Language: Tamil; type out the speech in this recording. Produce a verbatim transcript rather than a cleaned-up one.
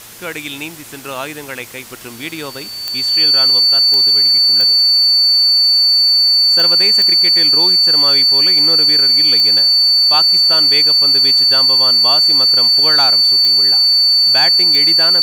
அடியில் நீந்தி சென்று ஆயுதங்களை கைப்பற்றும் வீடியோவை இஸ்ரேல் ராணுவம் தற்போது வெளியிட்டுள்ளது. சர்வதேச கிரிக்கெட்டில் ரோஹித் சர்மாவை போல இன்னொரு வீரர் இல்லை என பாகிஸ்தான் வேகப்பந்து வீச்சு ஜாம்பவான் வாசிம் அக்ரம் புகழாரம் சூட்டியுள்ளார். பேட்டிங் எளிதான